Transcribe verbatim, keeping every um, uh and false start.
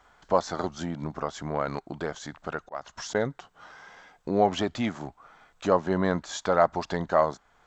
possa reduzir no próximo ano o déficit para quatro por cento. Um objetivo que obviamente estará posto em causa